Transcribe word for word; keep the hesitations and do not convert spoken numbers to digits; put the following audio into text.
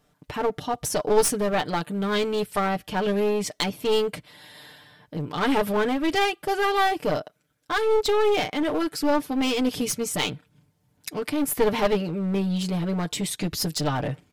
Paddle Pops are also, they're at like ninety-five calories, I think. I have one every day because I like it. I enjoy it and it works well for me and it keeps me sane. Okay, instead of having me usually having my two scoops of gelato.